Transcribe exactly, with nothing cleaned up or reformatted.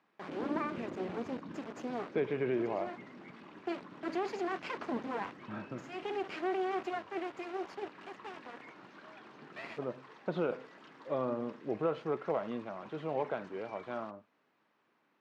反应吗？还是怎么？我已经记不清了。对，这就是这句话。对，我觉得这句话太恐怖了。谁跟你谈恋爱就要带着结婚去开饭的？是的，但是，嗯、呃，我不知道是不是刻板印象啊，就是我感觉好像，